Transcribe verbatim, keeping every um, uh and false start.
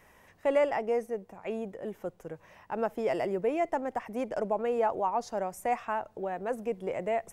خلال أجازة عيد الفطر. أما في القليوبية تم تحديد أربعمائة وعشرة ساحة ومسجد لأداء